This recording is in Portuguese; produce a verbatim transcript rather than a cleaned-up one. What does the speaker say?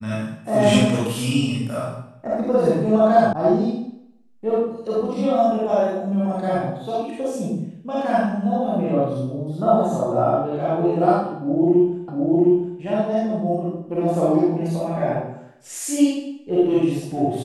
né? É, Corrigir um pouquinho e tal. é porque, por exemplo, tem macarrão. Aí eu, eu podia lá preparar e comer o macarrão. Só que, tipo assim, macarrão não é o melhor dos mundos, não é saudável, é carboidrato puro, já não é tão bom para minha saúde eu comer só macarrão. Se eu estou disposto